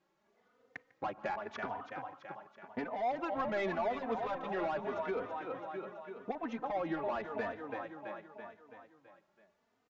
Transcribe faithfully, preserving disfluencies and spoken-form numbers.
Like that, it's gone. And all that remained and all that was left in your life was good. What would you call your life then?